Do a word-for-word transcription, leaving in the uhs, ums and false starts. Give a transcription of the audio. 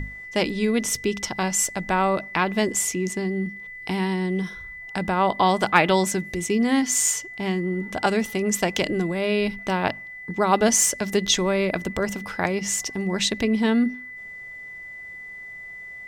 that you would speak to us about Advent season and about all the idols of busyness and the other things that get in the way that rob us of the joy of the birth of Christ and worshiping him.